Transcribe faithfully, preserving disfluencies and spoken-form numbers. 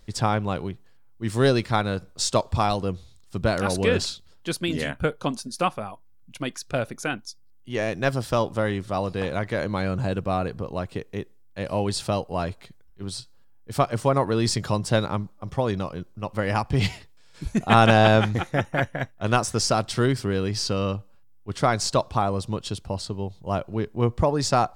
your time. Like we, we've really kind of stockpiled them for better That's or worse. Good. Just means yeah. you put constant stuff out, which makes perfect sense. Yeah, it never felt very validated. I get in my own head about it, but like it, it, it always felt like it was. If I, if we're not releasing content, I'm I'm probably not not very happy, and um, and that's the sad truth, really. So we try and stockpile as much as possible. Like we we're probably sat